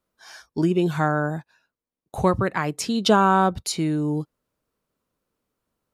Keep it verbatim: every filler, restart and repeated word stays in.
leaving her corporate I T job to